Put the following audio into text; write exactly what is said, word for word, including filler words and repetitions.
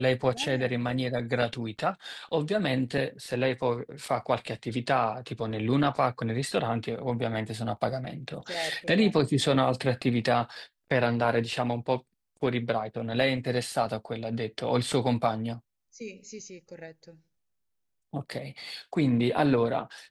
lei può accedere in maniera gratuita. Ovviamente, se lei poi fa qualche attività, tipo nel Luna Park o nei ristoranti, ovviamente sono a pagamento. Certo, Da lì poi certo. ci sono altre attività per andare, diciamo, un po' fuori Brighton. Lei è interessata a quello, ha detto, o il suo compagno? Sì, sì, sì, corretto. Ok, quindi allora.